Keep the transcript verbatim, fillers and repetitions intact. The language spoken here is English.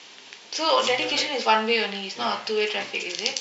so dedication is one way only it's not a two way traffic is it